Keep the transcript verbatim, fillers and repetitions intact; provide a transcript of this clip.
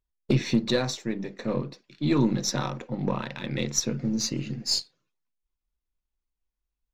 If you just read the code, you'll miss out on why I made certain decisions.